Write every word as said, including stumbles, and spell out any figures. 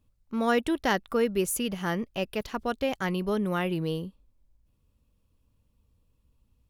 মইতো তাতকৈ বেছি ধান একে থাপতে আনিব নোৱাৰিমেই